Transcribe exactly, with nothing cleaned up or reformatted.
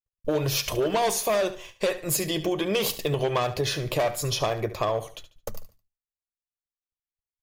Ohne Stromausfall hätten sie die Bude nicht in romantischen Kerzenschein getaucht.